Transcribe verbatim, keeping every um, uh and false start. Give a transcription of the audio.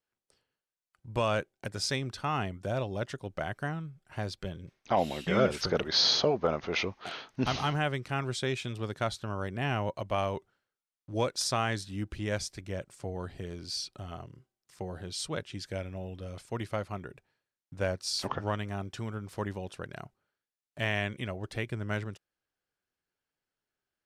But at the same time, that electrical background has been oh my god, it's got to be so beneficial. I'm, I'm having conversations with a customer right now about what size U P S to get for his um, for his switch. He's got an old uh, forty-five hundred that's okay. running on two hundred forty volts right now, and you know we're taking the measurements.